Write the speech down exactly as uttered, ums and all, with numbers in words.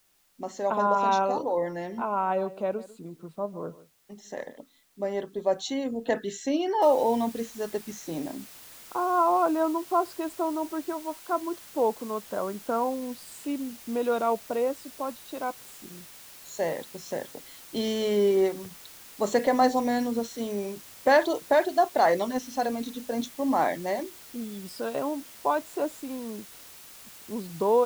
Maceió faz bastante Ah, calor, né? ah, eu quero sim, por favor. Certo. Banheiro privativo, quer piscina ou ou não precisa ter piscina? Ah, olha, eu não faço questão não, porque eu vou ficar muito pouco no hotel. Então, se melhorar o preço, pode tirar a piscina. Certo, certo. E você quer mais ou menos assim, perto, perto da praia, não necessariamente de frente para o mar, né? Isso, é um, pode ser assim, uns dois